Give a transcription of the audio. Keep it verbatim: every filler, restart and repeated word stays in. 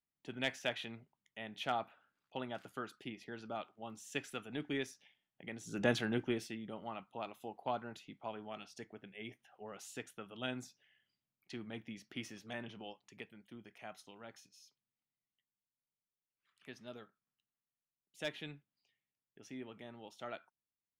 to the next section and chop, pulling out the first piece. Here's about one-sixth of the nucleus. Again, this is a denser nucleus, so you don't want to pull out a full quadrant. You probably want to stick with an eighth or a sixth of the lens to make these pieces manageable to get them through the capsule rhexis. Here's another section. You'll see, again, we'll start out